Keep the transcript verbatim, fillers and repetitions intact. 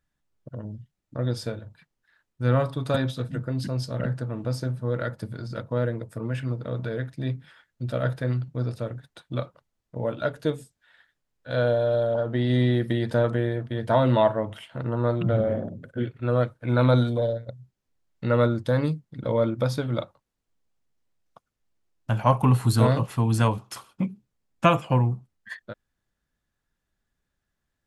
آه، راجل سالك. There are two types of reconnaissance are active and passive, where active is acquiring information without directly interacting with the target. لا، هو الأكتف آه بي بيتا بي بيتعاون مع الراجل، إنما ال إنما إنما ال إنما التاني اللي هو الباسيف لا. الحوار كله في وزو... ها في وزوت ثلاث حروف.